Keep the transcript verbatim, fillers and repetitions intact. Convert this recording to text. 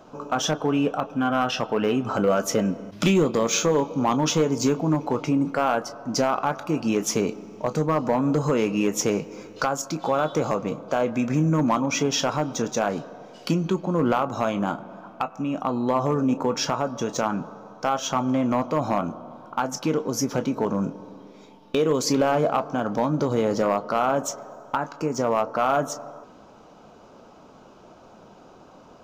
আশা করি আপনারা সকলেই ভালো আছেন। প্রিয় দর্শক, মানুষের যে কোনো কঠিন কাজ যা আটকে গিয়েছে অথবা বন্ধ হয়ে গিয়েছে, কাজটি করাতে হবে, তাই বিভিন্ন মানুষের সাহায্য চাই, কিন্তু কোনো লাভ হয় না। আপনি আল্লাহর নিকট সাহায্য চান, তার সামনে নত হন, আজকের ওজিফাটি করুন। এর ওসিলায় আপনার বন্ধ হয়ে যাওয়া কাজ, আটকে যাওয়া কাজ